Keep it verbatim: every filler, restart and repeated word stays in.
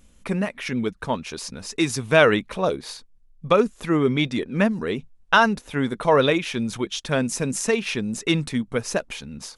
connection with consciousness is very close, both through immediate memory and through the correlations which turn sensations into perceptions.